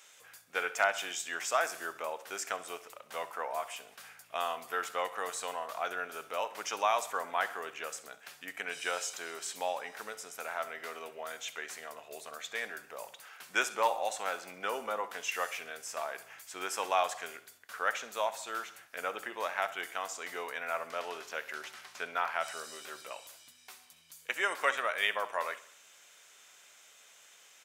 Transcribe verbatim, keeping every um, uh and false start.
that attaches your size of your belt, this comes with a Velcro option. Um, there's Velcro sewn on either end of the belt, which allows for a micro adjustment. You can adjust to small increments instead of having to go to the one inch spacing on the holes on our standard belt. This belt also has no metal construction inside, so this allows corrections officers and other people that have to constantly go in and out of metal detectors to not have to remove their belt. If you have a question about any of our products,